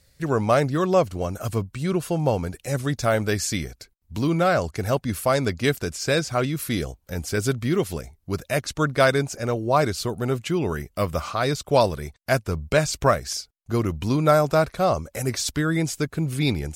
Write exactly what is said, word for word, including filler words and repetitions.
to remind your loved one of a beautiful moment every time they see it. Blue Nile can help you find the gift that says how you feel and says it beautifully, with expert guidance and a wide assortment of jewelry of the highest quality at the best price. Go to blue nile dot com and experience the convenience